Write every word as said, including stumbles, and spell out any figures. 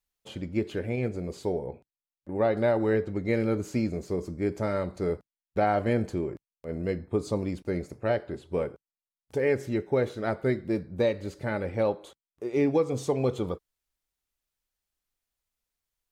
you to get your hands in the soil. Right now we're at the beginning of the season, so it's a good time to dive into it and maybe put some of these things to practice. But to answer your question, I think that that just kind of helped. It wasn't so much of a